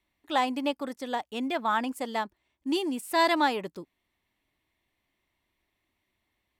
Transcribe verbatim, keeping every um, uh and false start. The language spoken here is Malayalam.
ക്ലയൻറിനെക്കുറിച്ചുള്ള എൻറെ വാർണിങ്സ് എല്ലാം നീ നിസ്സാരമായി എടുത്തു.